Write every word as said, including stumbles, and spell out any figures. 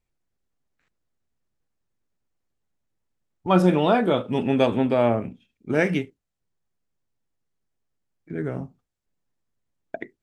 Mas aí não lega? Não, não dá, não dá lag? Que legal.